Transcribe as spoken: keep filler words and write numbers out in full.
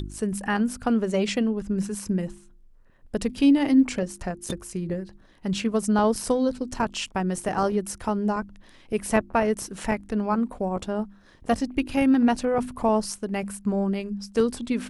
since Anne's conversation with Missus Smith, but a keener interest had succeeded, and she was now so little touched by Mister Elliot's conduct, except by its effect in one quarter, that it became a matter of course the next morning still to dev